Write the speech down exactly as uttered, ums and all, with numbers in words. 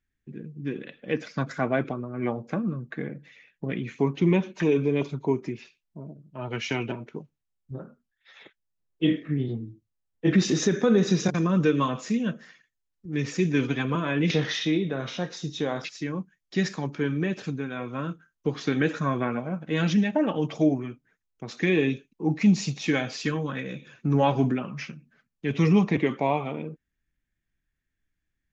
de de être sans travail pendant longtemps. Donc, heu, ouais, il faut tout mettre de notre côté en en recherche d'emploi. Ouais. Et puis et puis c'est c'est pas nécessairement de mentir, mais c'est de vraiment aller chercher dans chaque situation, qu'est-ce qu'on peut mettre de l'avant pour se mettre en valeur. Et en général, on trouve, parce que euh, aucune situation est noire ou blanche. Il y a toujours quelque part euh,